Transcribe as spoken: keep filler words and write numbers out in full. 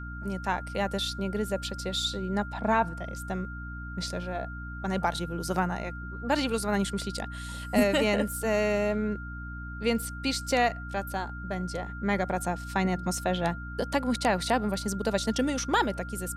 Nie tak. Ja też nie gryzę przecież i naprawdę jestem, myślę, że najbardziej wyluzowana, jak, bardziej wyluzowana niż myślicie. E, więc, e, więc piszcie, praca będzie. Mega praca w fajnej atmosferze. No, tak bym chciała, chciałabym właśnie zbudować. Znaczy my już mamy taki zespół,